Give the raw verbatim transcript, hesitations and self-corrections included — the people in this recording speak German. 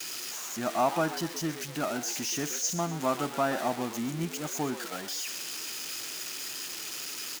Er arbeitete wieder als Geschäftsmann, war dabei aber wenig erfolgreich.